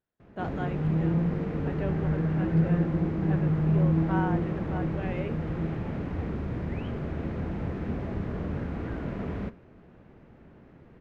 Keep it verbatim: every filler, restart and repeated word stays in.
that, like, you know, I don't want to kind of ever feel bad in a bad way.